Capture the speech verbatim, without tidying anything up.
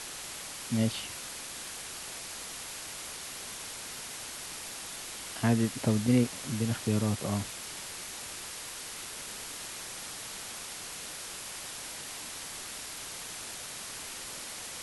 ماشي عادي. طب اديني اديني اختيارات اه.